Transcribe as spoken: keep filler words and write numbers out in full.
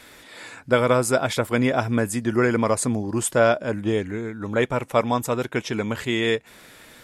د غراز اشرف غنی احمدزی د لوړ مراسم ورسته د لومړی پرفارمانس صادر کړ چې لمخې